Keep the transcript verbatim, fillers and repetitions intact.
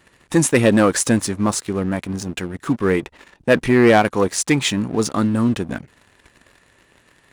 Since they had no extensive muscular mechanism to recuperate, that periodical extinction was unknown to them.